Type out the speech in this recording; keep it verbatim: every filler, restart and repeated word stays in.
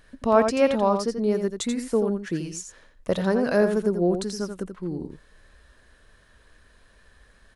The party had halted near the two thorn trees that hung over the waters of the pool.